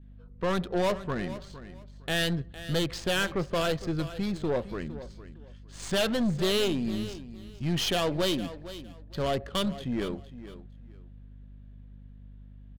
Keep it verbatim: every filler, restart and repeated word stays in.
burnt offerings, and make sacrifices of peace offerings. Seven days you shall wait till I come to you.